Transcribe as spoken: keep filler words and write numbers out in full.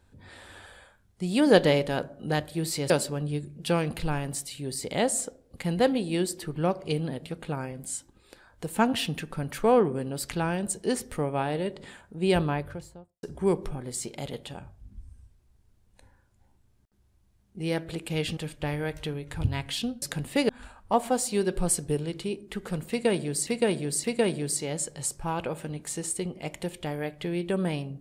The user data that U C S stores when you join clients to U C S can then be used to log in at your clients. The function to control Windows clients is provided via Microsoft's Group Policy Editor. The application of directory connection is configured offers you the possibility to configure U C S as part of an existing Active Directory domain.